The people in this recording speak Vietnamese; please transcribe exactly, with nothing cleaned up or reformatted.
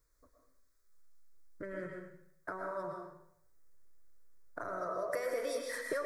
Ừ. Ồ. Ờ, ok thế thì ví dụ